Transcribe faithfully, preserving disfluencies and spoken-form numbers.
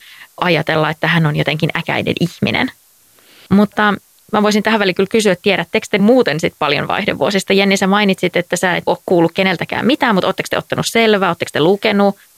ajatella, että hän on jotenkin äkäinen ihminen. Mutta mä voisin tähän väliin kyllä kysyä, että tiedättekö te muuten sit paljon vaihdevuosista? Jenni, sä mainitsit, että sä et ole kuullut keneltäkään mitään, mutta ootteko te ottanut selvää, ootteko te lukenut?